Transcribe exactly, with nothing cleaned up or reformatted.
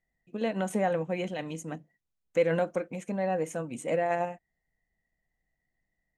película, no sé, a lo mejor ya es la misma, pero no, porque es que no era de zombies, era